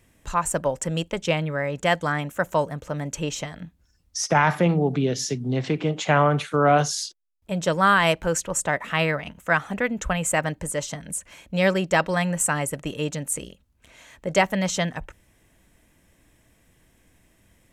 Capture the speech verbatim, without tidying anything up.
possible to meet the January deadline for full implementation. Staffing will be a significant challenge for us. In July, Post will start hiring for one hundred twenty-seven positions, nearly doubling the size of the agency. The definition of